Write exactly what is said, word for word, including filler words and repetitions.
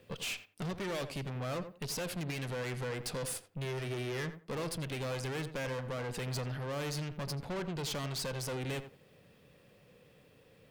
much. I hope you're all keeping well. It's definitely been a very, very tough nearly a year, but ultimately, guys, there is better and brighter things on the horizon. What's important, as Sean has said, is that we live